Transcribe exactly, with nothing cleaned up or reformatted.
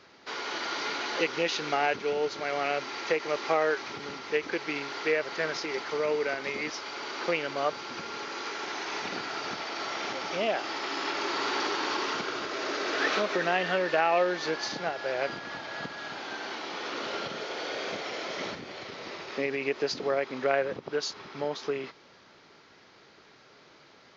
ignition modules. Might want to take them apart. They could be, they have a tendency to corrode on these. Clean them up. Yeah. So for nine hundred dollars, it's not bad. Maybe get this to where I can drive it this mostly